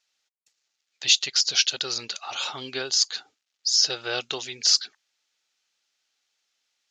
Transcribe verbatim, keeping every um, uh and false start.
Wichtigste Städte sind Archangelsk, Sewerdowinsk.